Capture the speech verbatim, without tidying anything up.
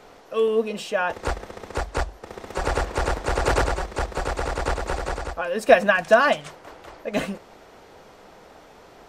Oh, getting shot. Alright, this guy's not dying. That guy...